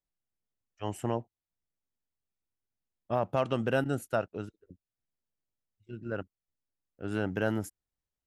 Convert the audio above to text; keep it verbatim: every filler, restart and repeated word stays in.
Jon Snow. Aa, pardon, Brandon Stark. Özür dilerim. Özür dilerim. Özür dilerim. Brandon Stark.